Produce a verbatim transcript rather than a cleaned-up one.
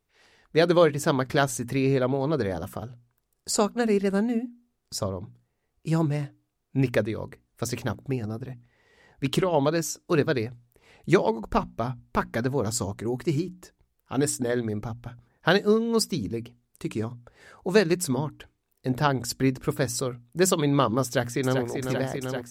Vi hade varit i samma klass i tre hela månader i alla fall. Saknar dig redan nu, sa de. Jag med, nickade jag, fast jag knappt menade det. Vi kramades och det var det. Jag och pappa packade våra saker och åkte hit. Han är snäll, min pappa. Han är ung och stilig, tycker jag. Och väldigt smart. En tankspridd professor. Det som min mamma strax innan strax hon åkte iväg.